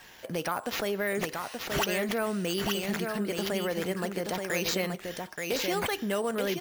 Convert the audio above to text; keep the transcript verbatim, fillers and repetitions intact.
They got the flavors. They got the flavor. Sandro maybe because he couldn't get the flavor. They didn't like the decoration. Like the decoration. It feels like no one really